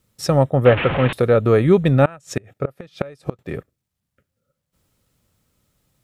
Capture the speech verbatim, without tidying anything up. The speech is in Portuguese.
Essa é uma conversa com o historiador Ayub Nasser para fechar esse roteiro.